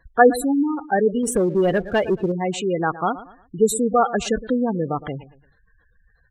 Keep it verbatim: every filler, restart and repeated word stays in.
قیسومہ عربی سعودی عرب کا ایک رہائشی علاقہ جو صوبہ الشرقیہ میں واقع ہے۔